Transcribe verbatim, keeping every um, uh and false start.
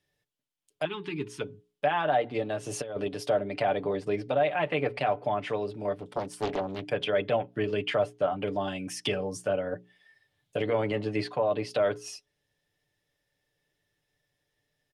I don't think it's a bad idea necessarily to start him in categories leagues, but I, I think of Cal Quantrill as more of a points league only pitcher. I don't really trust the underlying skills that are that are going into these quality starts.